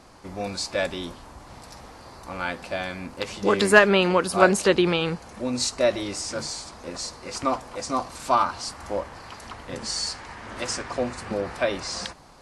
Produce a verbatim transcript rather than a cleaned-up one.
One steady. And like, um, if you what do, does that mean? What does like, one steady mean? One steady is just it's it's not it's not fast, but it's it's a comfortable pace.